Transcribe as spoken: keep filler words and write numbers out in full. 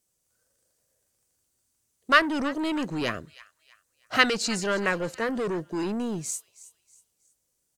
من دروغ نمیگویم. همه چیز را نگفتن دروغگویی نیست.